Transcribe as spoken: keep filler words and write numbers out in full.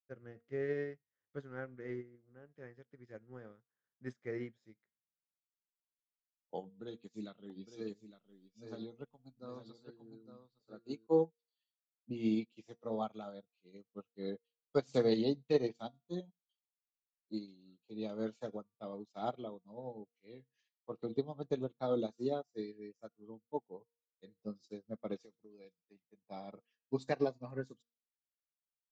internet que, pues una, eh, una inteligencia artificial nueva, dizque DeepSeek. Hombre, que si la revisé, me salió recomendados hace un ratico y quise probarla a ver qué, porque pues se veía interesante y quería ver si aguantaba usarla o no, o qué, porque últimamente el mercado de las I A se saturó un poco, entonces me pareció prudente intentar buscar las mejores opciones.